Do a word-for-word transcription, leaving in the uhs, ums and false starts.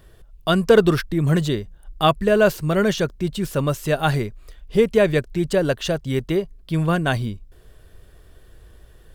अंतर्दृष्टी म्हणजे आपल्याला स्मरणशक्तीची समस्या आहे हे त्या व्यक्तीच्या लक्षात येते किंवा नाही.